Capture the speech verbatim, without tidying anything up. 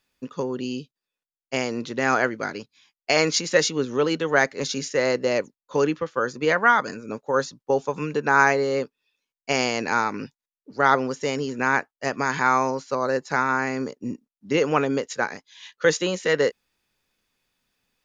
Cody and Janelle, everybody. And she said she was really direct, and she said that Cody prefers to be at Robin's. And of course, both of them denied it. And um, Robin was saying he's not at my house all the time. Didn't want to admit to that. Christine said that